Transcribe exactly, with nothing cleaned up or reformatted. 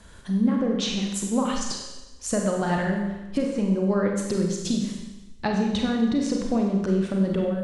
"Another chance lost," said the latter, hissing the words through his teeth, as he turned disappointedly from the door.